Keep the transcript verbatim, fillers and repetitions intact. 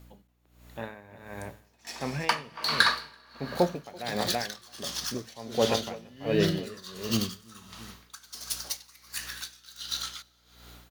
ทำให้ควบคุมปัดได้นะได้นะแบบดูความกลัวจำกัดอะไรอย่างนี้